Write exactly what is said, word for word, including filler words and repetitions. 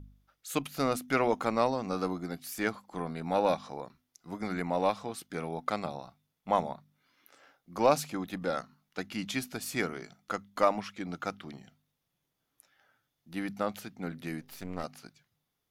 Собственно, с Первого канала надо выгнать всех, кроме Малахова. Выгнали Малахова с Первого канала. Мама, глазки у тебя такие чисто серые, как камушки на катуне. девятнадцать ноль девять семнадцать.